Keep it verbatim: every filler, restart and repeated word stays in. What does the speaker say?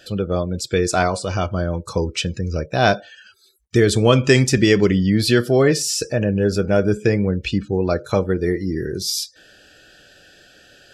development space. I also have my own coach and things like that. There's one thing to be able to use your voice, and then there's another thing when people like cover their ears.